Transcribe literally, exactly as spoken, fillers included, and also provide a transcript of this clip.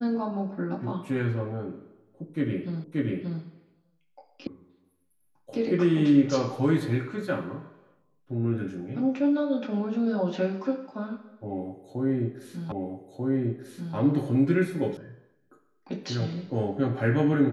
하는 거 한번 골라봐. 육지에서는 코끼리, 응, 코끼리. 응. 코끼리 코끼리가 크겠지. 거의 제일 크지 않아? 동물들 중에? 현존하는 동물 중에 제일 클걸? 어, 거의, 응, 어, 거의 응. 아무도 건드릴 수가 없어. 그냥, 그치. 어, 그냥 밟아버리면